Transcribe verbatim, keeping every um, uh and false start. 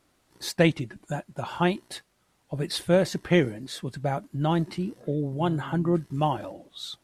stated that the height of its first appearance was about ninety or one hundred miles.